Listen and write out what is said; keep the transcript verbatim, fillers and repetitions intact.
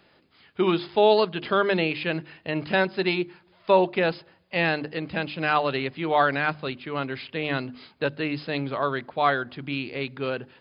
who is full of determination, intensity, focus, and intentionality. If you are an athlete, you understand that these things are required to be a good